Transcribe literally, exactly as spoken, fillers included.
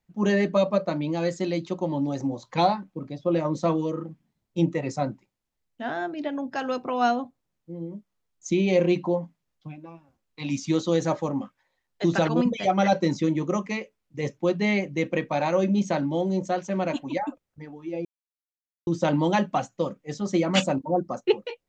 Puré de papa también a veces le echo como nuez moscada, porque eso le da un sabor interesante. Ah, mira, nunca lo he probado. Mm. Sí, es rico, suena delicioso de esa forma. Tu Está salmón me llama la atención. Yo creo que después de, de preparar hoy mi salmón en salsa de maracuyá, me voy a ir. Tu salmón al pastor. Eso se llama salmón al pastor.